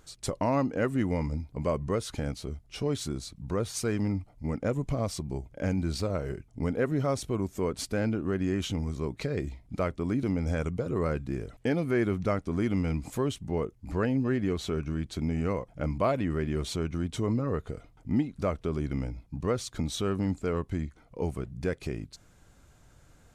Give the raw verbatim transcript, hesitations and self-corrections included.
To arm every woman about breast cancer, choices, breast saving whenever possible and desired. When every hospital thought standard radiation was okay, Doctor Lederman had a better idea. Innovative Doctor Lederman first brought brain radiosurgery to New York and body radiosurgery to America. Meet Doctor Lederman, breast conserving therapy over decades.